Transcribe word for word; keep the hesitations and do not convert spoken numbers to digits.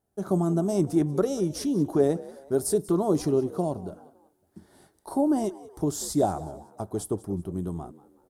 I comandamenti, Ebrei cinque, versetto nove ce lo ricorda. Come possiamo, a questo punto mi domando,